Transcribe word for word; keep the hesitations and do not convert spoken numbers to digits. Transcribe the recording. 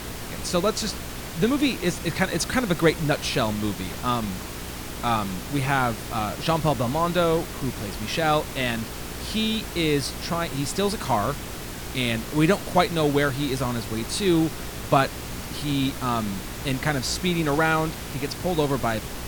So let's just the movie is it kind of, it's kind of a great nutshell movie. Um, um, we have uh, Jean-Paul Belmondo who plays Michel, and he is trying. He steals a car, and we don't quite know where he is on his way to, but he um, in kind of speeding around, he gets pulled over by